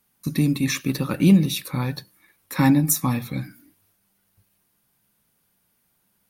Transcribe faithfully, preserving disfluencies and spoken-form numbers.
Zudem die spätere Ähnlichkeit keinen Zweifel.